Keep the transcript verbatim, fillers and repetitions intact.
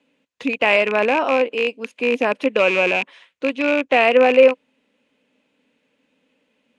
Three tier वाला और एक उसके हिसाब से डॉल वाला। तो जो टायर वाले